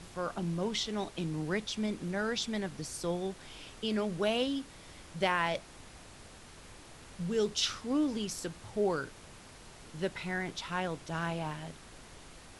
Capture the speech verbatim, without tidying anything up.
for emotional enrichment, nourishment of the soul in a way that will truly support the parent-child dyad